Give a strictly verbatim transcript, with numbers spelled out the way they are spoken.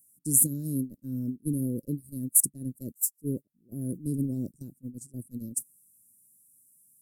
design, um, you know, enhanced benefits through our Maven Wallet platform, which is our financial